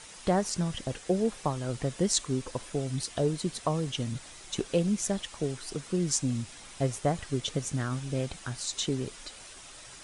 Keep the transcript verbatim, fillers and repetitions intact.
does not at all follow that this group of forms owes its origin to any such course of reasoning as that which has now led us to it.